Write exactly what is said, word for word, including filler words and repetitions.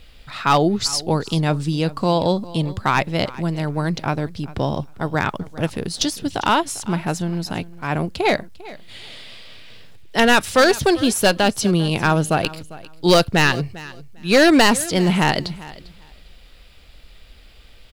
house or in a vehicle in private when there weren't other people around. But if it was just with us, my husband was like, I don't care. And at first when he said that to me, I was like, look, man, you're messed in the head.